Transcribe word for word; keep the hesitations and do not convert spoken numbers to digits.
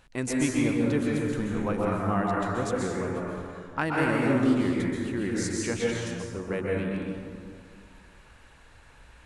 And speaking of the difference between the life on Mars and terrestrial life, I may allude here to the curious suggestions of the red meat.